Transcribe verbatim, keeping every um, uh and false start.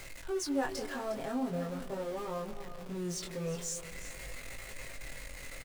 Suppose we ought to call on Eleanor before long, mused Grace.